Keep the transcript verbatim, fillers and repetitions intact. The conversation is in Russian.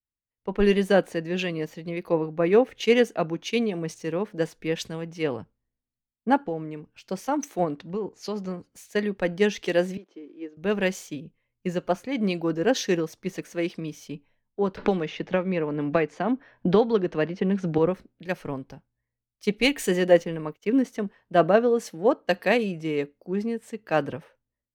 Популяризация движения средневековых боев через обучение мастеров доспешного дела. Напомним, что сам фонд был создан с целью поддержки развития И С Б в России и за последние годы расширил список своих миссий от помощи травмированным бойцам до благотворительных сборов для фронта. Теперь к созидательным активностям добавилась вот такая идея кузницы кадров.